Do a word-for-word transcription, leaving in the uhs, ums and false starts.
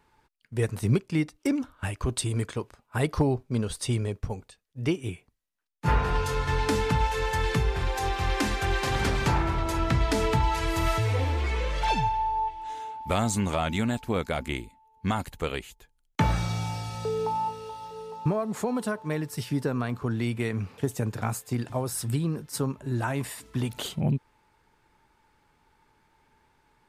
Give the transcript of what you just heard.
Werden Sie Mitglied im Heiko Theme Club. heiko Theme punkt de Börsenradio Network A G. Marktbericht. Morgen Vormittag meldet sich wieder mein Kollege Christian Drastil aus Wien zum Live-Blick. Und